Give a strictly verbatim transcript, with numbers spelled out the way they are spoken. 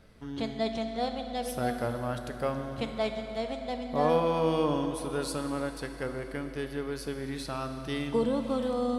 चंद चंद बिंद बिंद सकर्माष्टकम चंद चंद बिंद बिंद ओम सुदर्शन मन चक्रवर्कम तेजवश वीर शांति गुरु गुरु